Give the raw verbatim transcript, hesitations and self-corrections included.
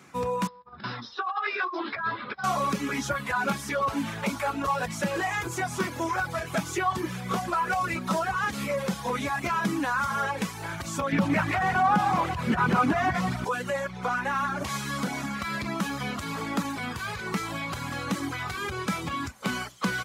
Soy un campeón, brillo en cada acción, encarno la excelencia, soy pura perfección, con valor y coraje voy a ganar. Soy un viajero, nada me puede parar.